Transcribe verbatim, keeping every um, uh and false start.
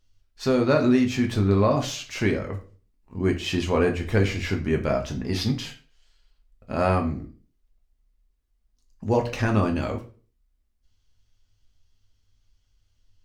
So that leads you to the last trio, which is what education should be about and isn't. Um, what can I know?